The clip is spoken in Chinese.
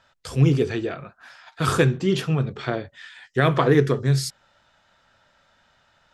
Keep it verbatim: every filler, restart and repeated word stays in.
同意给他演了，他很低成本的拍，然后把这个短片